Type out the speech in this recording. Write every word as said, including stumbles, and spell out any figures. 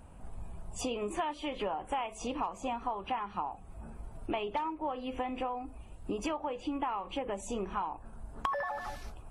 请测试者在起跑线后站好，每当过一分钟，你就会听到这个信号。